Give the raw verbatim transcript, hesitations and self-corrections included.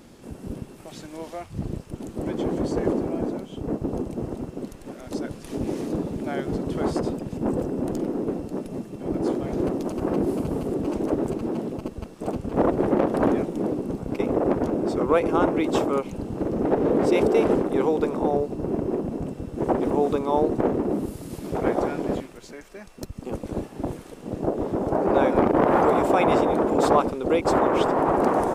Crossing over, bridge of the safety risers. That's it. Now there's a twist. No, that's fine. Yeah. Okay, so right hand reach for safety. You're holding all. You're holding all. Right hand reaching for safety. Yeah. Now, what you find is you need to pull slack on the brakes first.